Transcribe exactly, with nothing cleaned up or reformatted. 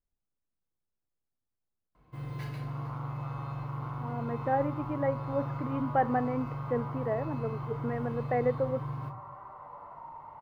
हाँ, मैं चाह रही थी कि लाइक वो स्क्रीन परमानेंट चलती रहे, मतलब उसमें मतलब पहले तो वो